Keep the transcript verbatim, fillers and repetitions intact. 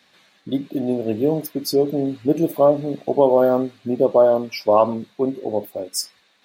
Liegt in den Regierungsbezirken Mittelfranken, Oberbayern, Niederbayern, Schwaben und Oberpfalz.